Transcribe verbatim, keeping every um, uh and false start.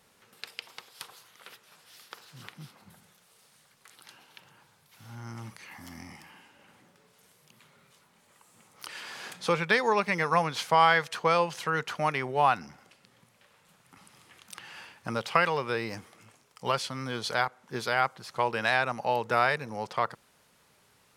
Okay. So today we're looking at Romans five, twelve through twenty-one. And the title of the lesson is apt, is apt. It's called In Adam All Died, and we'll talk